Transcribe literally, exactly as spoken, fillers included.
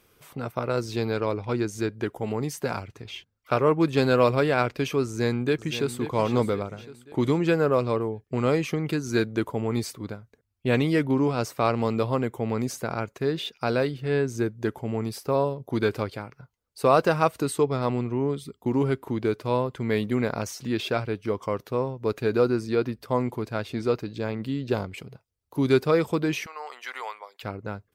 نفر از ژنرال‌های ضد کمونیست ارتش. قرار بود ژنرال‌های ارتش رو زنده پیش سوکارنو ببرن. کدوم ژنرال‌ها رو؟ اوناییشون که ضد کمونیست بودن. یعنی یه گروه از فرماندهان کمونیست ارتش علیه ضد کمونیستا کودتا کردن. ساعت هفت صبح همون روز گروه کودتا تو میدون اصلی شهر جاکارتا با تعداد زیادی تانک و تجهیزات جنگی جمع شدن. کودتای خودشون رو اینجوری عنوان کردن: